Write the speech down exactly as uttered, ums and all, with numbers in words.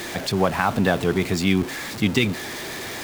to what happened out there, because you you dig